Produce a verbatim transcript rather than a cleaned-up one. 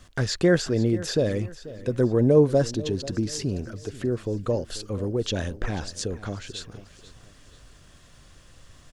I scarcely need say that there were no vestiges to be seen of the fearful gulfs over which I had passed so cautiously.